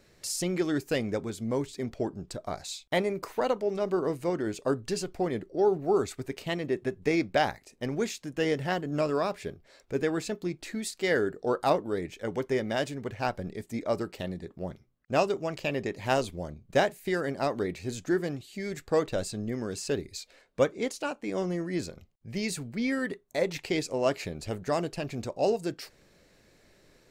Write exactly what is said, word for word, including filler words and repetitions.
singular thing that was most important to us. An incredible number of voters are disappointed or worse with the candidate that they backed and wish that they had had another option, but they were simply too scared or outraged at what they imagined would happen if the other candidate won. Now that one candidate has won, that fear and outrage has driven huge protests in numerous cities, but it's not the only reason. These weird edge case elections have drawn attention to all of the